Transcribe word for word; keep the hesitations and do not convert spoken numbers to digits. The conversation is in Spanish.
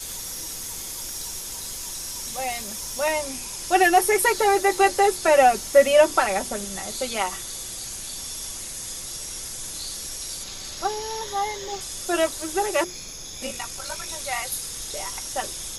Bueno, bueno. Bueno, no sé exactamente cuánto es, pero te dieron para gasolina. Eso ya. Bueno, bueno. Pero pues verga. Por lo menos ya es. Ya, salud.